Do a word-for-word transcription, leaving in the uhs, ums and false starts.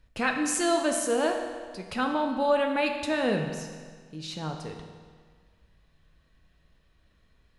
Captain Silver, sir, to come on board and make terms, he shouted.